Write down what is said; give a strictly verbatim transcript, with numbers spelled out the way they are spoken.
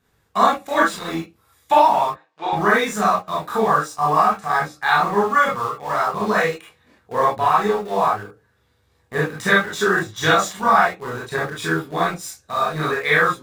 Unfortunately, fog will raise up, of course, a lot of times out of a river or out of a lake or a body of water. And if the temperature is just right, where the temperature is once, uh, you know, the air is